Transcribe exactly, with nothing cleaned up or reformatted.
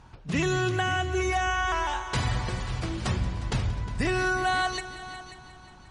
दिल ना दिया दिल